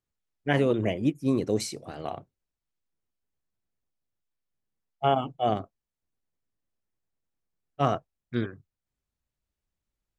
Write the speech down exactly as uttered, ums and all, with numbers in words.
那就哪一集你都喜欢了。啊啊啊，嗯